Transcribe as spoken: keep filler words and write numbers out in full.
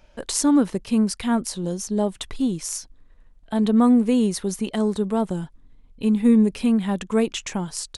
But some of the king's counsellors loved peace, and among these was the elder brother, in whom the king had great trust.